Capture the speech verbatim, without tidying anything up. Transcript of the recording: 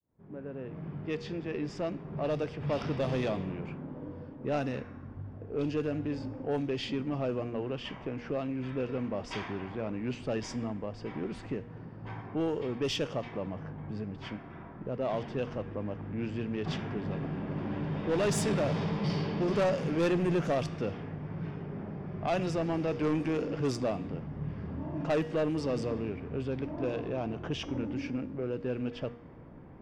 Geçince insan aradaki farkı daha iyi anlıyor. Yani önceden biz on beş yirmi hayvanla uğraşırken şu an yüzlerden bahsediyoruz. Yani yüz sayısından bahsediyoruz ki bu beşe katlamak bizim için ya da altıya katlamak yüz yirmiye çıktığı zaman. Dolayısıyla burada verimlilik arttı. Aynı zamanda döngü hızlandı. Kayıplarımız azalıyor. Özellikle yani kış günü düşünün böyle derme çat